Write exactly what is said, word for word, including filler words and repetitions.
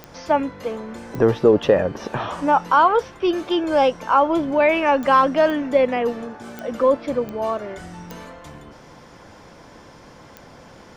something. There was no chance. No, I was thinking like I was wearing a goggle, then I, I go to the water.